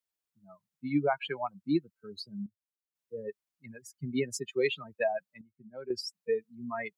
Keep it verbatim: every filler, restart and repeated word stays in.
You know, do you actually want to be the person that, you know, can be in a situation like that, and you can notice that you might